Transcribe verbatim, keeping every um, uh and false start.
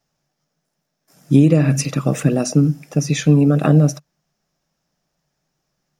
Jeder hat sich darauf verlassen, dass sich schon jemand anders